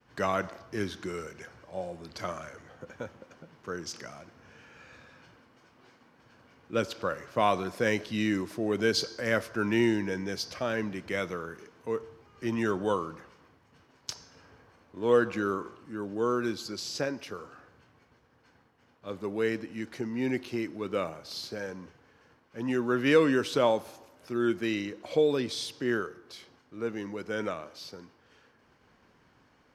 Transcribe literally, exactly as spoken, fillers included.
God is good all the time. Praise God. Let's pray. Father, thank you for this afternoon and this time together in your word. Lord, your, your word is the center of the way that you communicate with us, and, and you reveal yourself through the Holy Spirit living within us. And